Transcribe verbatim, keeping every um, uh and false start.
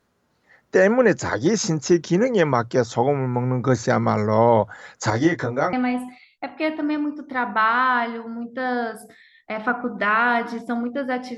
때문에 자기 신체 기능에 맞게 소금을 먹는 것이야말로 자기 건강. É, mas é porque também é muito trabalho, muitas é, faculdades, são muitas atividades.